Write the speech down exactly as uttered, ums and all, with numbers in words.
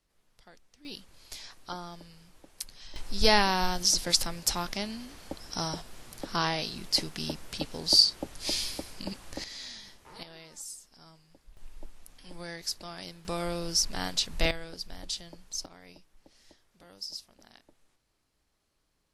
part three. Um, yeah, this is the first time I'm talking. Uh, hi, YouTube peoples. Anyways, um, we're exploring Burroughs Mansion, Barrows Mansion, sorry. Burroughs is from that